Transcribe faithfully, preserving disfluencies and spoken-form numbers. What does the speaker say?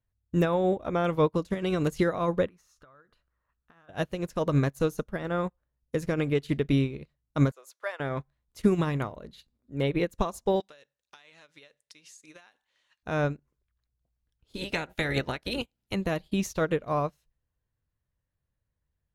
no amount of vocal training, unless you're already start. I think it's called a mezzo-soprano, is going to get you to be a mezzo-soprano, to my knowledge. Maybe it's possible, but I have yet to see that. Um, he got very lucky in that he started off